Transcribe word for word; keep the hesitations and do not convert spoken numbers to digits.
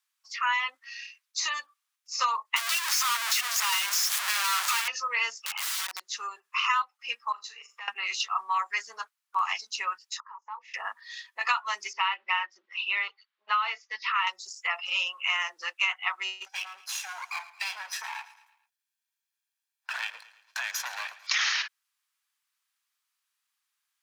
time to so I think from the two sides, the financial risk and to help people to establish a more reasonable attitude to consumption, the government decided that here now is the time to step in and get everything to a better track. Great. Thanks, Ollie.